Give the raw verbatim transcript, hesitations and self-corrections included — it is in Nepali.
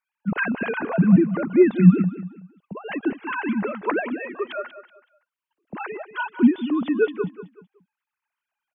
मलाई त साह्रै डर परिरहेको छ। मैले आफूले सोचे जस्तो